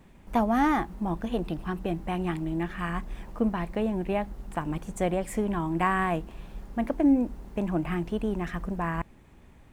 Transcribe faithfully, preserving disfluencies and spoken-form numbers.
แต่ว่าหมอก็เห็นถึงความเปลี่ยนแปลงอย่างหนึ่งนะคะคุณบาสก็ยังเรียกสามารถที่จะเรียกชื่อน้องได้มันก็เป็นเป็นหนทางที่ดีนะคะคุณบาส